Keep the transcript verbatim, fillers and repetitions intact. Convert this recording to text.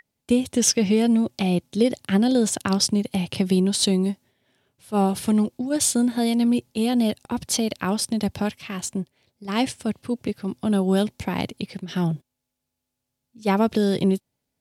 Det, du skal høre nu, er et lidt anderledes afsnit af Kan Venus synge. For for nogle uger siden havde jeg nemlig æren af at optage et afsnit af podcasten live for et publikum under World Pride i København. Jeg var blevet inviteret